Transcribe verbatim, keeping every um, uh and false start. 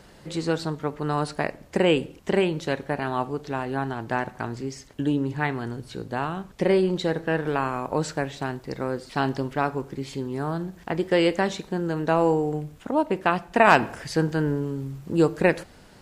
Regizor să-mi propună Oscar. Trei. Trei încercări am avut la Ioana Dark, am zis, lui Mihai Mănuțiu, da. Trei încercări la Oscar Șantiroz s-a întâmplat cu Cris Simion. Adică e ca și când îmi dau, probabil că atrag, sunt în, eu cred,